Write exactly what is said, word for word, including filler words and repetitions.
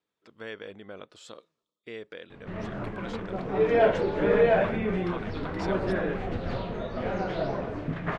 V V-nimellä tuossa E P-linen musiikkipoliisi.